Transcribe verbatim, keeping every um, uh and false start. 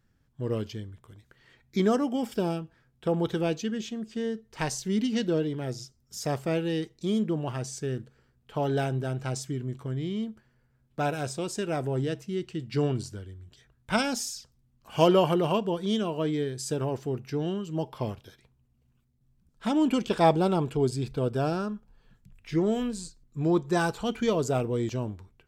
مراجعه میکنیم. اینا رو گفتم تا متوجه بشیم که تصویری که داریم از سفر این دو محصل تا لندن تصویر میکنیم بر اساس روایتیه که جونز داره میگه. پس حالا حالاها با این آقای سر هارفورد جونز ما کار داریم. همونطور که قبلا هم توضیح دادم، جونز مدتها توی آذربایجان بود